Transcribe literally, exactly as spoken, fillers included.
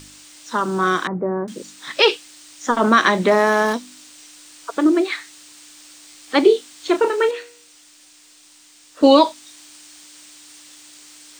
sama ada eh sama ada apa namanya? Tadi siapa namanya? Hulk.